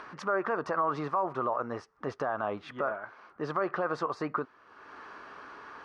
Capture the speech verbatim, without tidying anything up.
It's very clever. Technology's evolved a lot in this, this day and age, yeah. but there's a very clever sort of sequence.